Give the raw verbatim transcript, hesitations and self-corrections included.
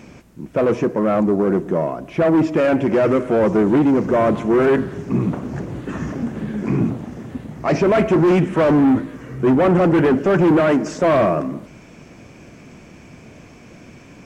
and fellowship around the Word of God. Shall we stand together for the reading of God's Word? I should like to read from the one hundred thirty-ninth Psalm.